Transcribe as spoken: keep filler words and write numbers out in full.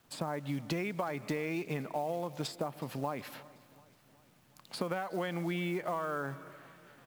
beside you day by day in all of the stuff of life. So that when we are